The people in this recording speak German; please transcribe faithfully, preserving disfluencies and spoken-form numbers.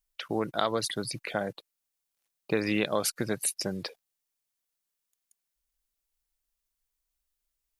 Tod, Arbeitslosigkeit, der sie ausgesetzt sind.